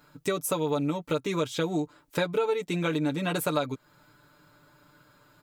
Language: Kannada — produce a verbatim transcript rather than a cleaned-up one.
ನೃತ್ಯೋತ್ಸವವನ್ನು ಪ್ರತಿ ವರ್ಷವೂ ಫೆಬ್ರವರಿ ತಿಂಗಳಿನಲ್ಲಿ ನಡೆಸಲಾಗುತ್ತದೆ.